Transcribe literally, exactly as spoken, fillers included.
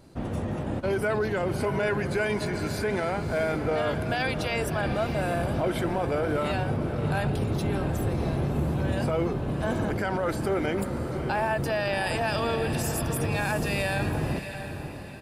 Hey, there we go. So Mary Jane, she's a singer, and uh, no, Mary J is my mother. Oh, your mother, yeah. Yeah, I'm Kiki Jill, the singer. Yeah. So uh-huh. the camera is turning. I had a uh, yeah. We were just discussing. I had a. Um,